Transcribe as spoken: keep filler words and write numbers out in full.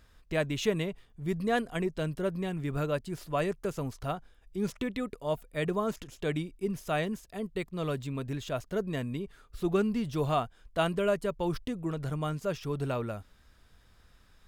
त्या दिशेने विज्ञान आणि तंत्रज्ञान विभागाची स्वायत्त संस्था institute of advanced study in science and technology मधील शास्त्रज्ञांनी सुगंधी जोहा तांदळाच्या पौष्टिक गुणधर्मांचा शोध लावला.